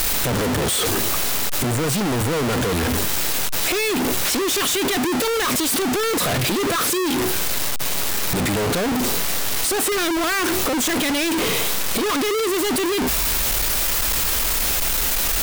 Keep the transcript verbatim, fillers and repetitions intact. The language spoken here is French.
Pas de réponse. Une voisine me voit et m'appelle. Hé, hey, si vous cherchez Capiton, l'artiste peintre, il est parti. Depuis longtemps? Ça fait un mois, comme chaque année. Il organise des ateliers.